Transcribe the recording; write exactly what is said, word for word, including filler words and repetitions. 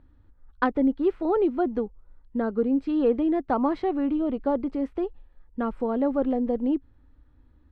అతనికి ఫోన్ ఇవ్వద్దు. నా గురించి ఏదైనా తమాషా వీడియో రికార్డు చేస్తే నా ఫాలోవర్లందర్నీ